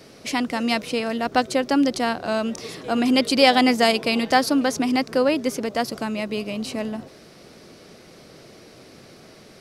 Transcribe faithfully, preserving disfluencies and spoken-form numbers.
شان کامیاب شي او الله پاک چرته هم د چا مهنت چې دی هغه نه ضایع کوي. نو تاسو هم بس مهنت کوئ، داسې به تاسو کامیابیږئ انشاءالله.